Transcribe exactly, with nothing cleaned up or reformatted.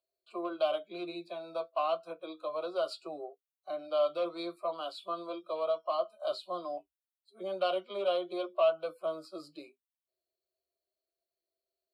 through will directly reach, and the path it will cover is S two O, and the other wave from S one will cover a path S one O. So we can directly write here path difference is D.